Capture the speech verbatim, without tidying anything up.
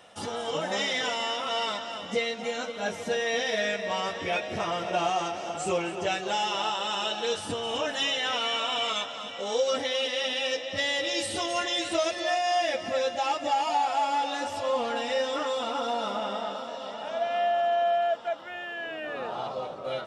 कसे मां प्या खांदा जुल जलाल सोनिया ओहे तेरी सोनी जुल्फ दा वाल सोनिया।